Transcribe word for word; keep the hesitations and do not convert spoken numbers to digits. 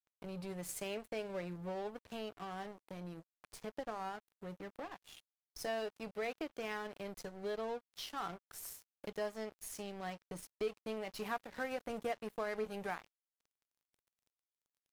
And you do the same thing where you roll the paint on, then you tip it off with your brush. So if you break it down into little chunks, it doesn't seem like this big thing that you have to hurry up and get before everything dries.